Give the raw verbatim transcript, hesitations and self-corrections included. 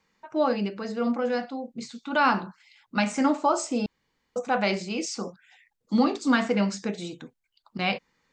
apoio, e depois virou um projeto estruturado. Mas se não fosse através disso, muitos mais teriam se perdido, né?